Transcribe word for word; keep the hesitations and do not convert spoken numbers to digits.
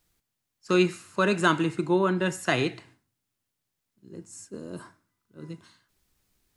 So if, for example, if you go under site, let's uh, close it.